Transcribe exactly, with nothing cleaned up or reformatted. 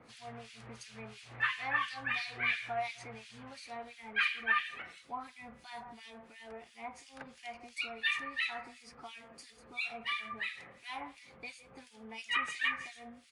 born in Pennsylvania. Landon died in a car accident. He was driving at a speed of one hundred five miles per hour and accidentally crashed into a tree, causing his car to explode and kill him. Ryan lived through nineteen seventy-seven